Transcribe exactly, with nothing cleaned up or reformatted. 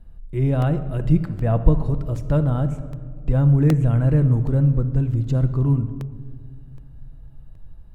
ए I अधिक व्यापक होत असतानाच त्यामुळे जाणाऱ्या नोकऱ्यांबद्दल विचार करून